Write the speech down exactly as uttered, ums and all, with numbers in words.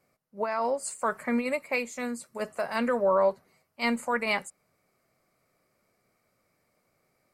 wells for communications with the underworld and for dancing.